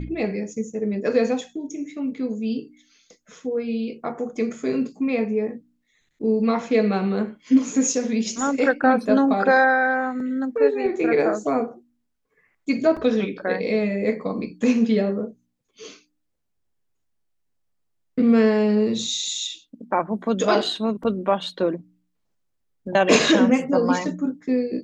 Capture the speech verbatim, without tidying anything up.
comédia, sinceramente. Aliás, acho que o último filme que eu vi foi, há pouco tempo, foi um de comédia. O Máfia Mama. Não sei se já viste. Não, por É acaso muito a par. nunca, nunca Mas é vi, muito por acaso. engraçado. Tipo, dá para rir. Ok. É, é cómico, tem piada. Mas, Pá, vou pôr olha, debaixo, vou pôr debaixo do olho. Dar a chance mete na lista também. porque